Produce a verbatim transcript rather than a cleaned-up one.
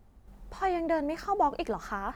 พลอยยังเดินไม่เข้าบล็อกอีกเหรอคะ